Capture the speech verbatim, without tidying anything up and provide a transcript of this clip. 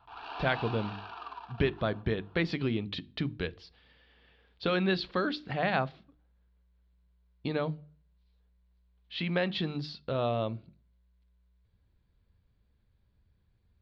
tackle them bit by bit, basically in t- two bits. So in this first half, you know, she mentions um,